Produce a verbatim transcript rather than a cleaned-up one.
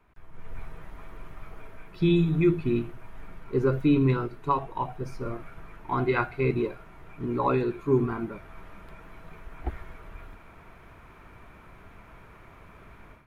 Kei-Yuki is a female top officer on the "Acadia" and loyal crew member.